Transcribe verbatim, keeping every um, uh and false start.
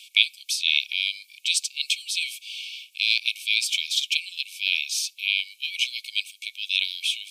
for bankruptcy. Um, just in terms of uh, advice, Josh, general advice, um, what would you recommend for people that are sort of